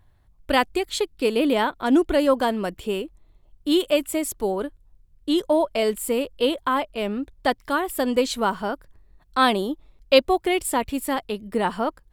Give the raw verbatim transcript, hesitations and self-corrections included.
प्रात्यक्षिक केलेल्या अनुप्रयोगांमध्ये ईएचे स्पोर, ईओएलचे एआयएम तत्काळ संदेशवाहक आणि एपोक्रेट्ससाठीचा एक ग्राहक